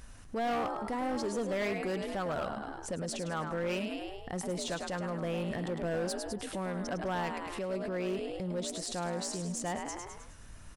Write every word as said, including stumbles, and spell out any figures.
"Well, Giles is a very good fellow," said Mister Malbury, as they struck down the lane under boughs which formed a black filigree in which the stars seemed set.